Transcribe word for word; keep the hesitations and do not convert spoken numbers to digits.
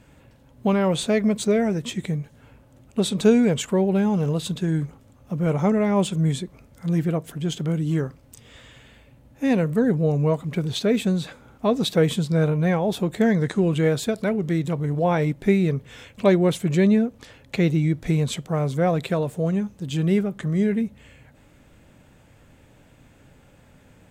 one-hour segments there that you can listen to and scroll down and listen to about one hundred hours of music. I leave it up for just about a year. And a very warm welcome to the stations, other stations that are now also carrying the Cool Jazz set. That would be W Y A P in Clay, West Virginia, K D U P in Surprise Valley, California, the Geneva Community